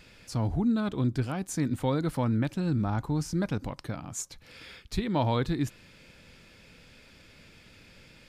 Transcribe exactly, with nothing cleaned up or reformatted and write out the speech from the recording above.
Zur hundertdreizehnten Folge von Metal Markus Metal Podcast. Thema heute ist